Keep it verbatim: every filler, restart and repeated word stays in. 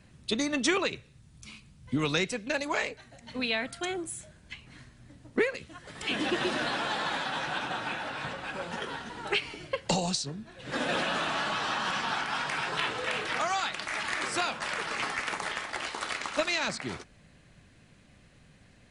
Janine and Julie. You related in any way? We are twins. Really? Awesome. All right. So, let me ask you.